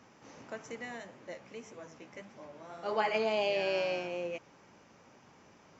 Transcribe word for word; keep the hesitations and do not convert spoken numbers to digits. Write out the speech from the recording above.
consider that place was vacant for a while. A while, yeah, yeah, yeah, yeah, yeah, yeah.